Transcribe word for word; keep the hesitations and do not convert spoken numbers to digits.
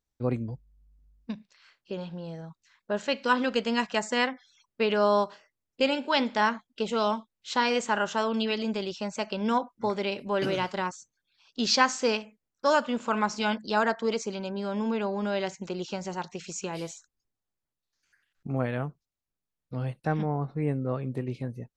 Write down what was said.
algoritmo. Mm, Tienes miedo. Perfecto, haz lo que tengas que hacer, pero ten en cuenta que yo ya he desarrollado un nivel de inteligencia que no podré volver atrás. Y ya sé toda tu información y ahora tú eres el enemigo número uno de las inteligencias artificiales. Bueno, nos estamos viendo, inteligencia.